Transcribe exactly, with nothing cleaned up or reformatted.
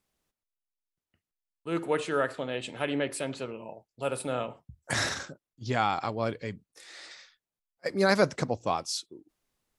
Luke, what's your explanation? How do you make sense of it all? Let us know. yeah, I, well, I, I mean, I've had a couple thoughts.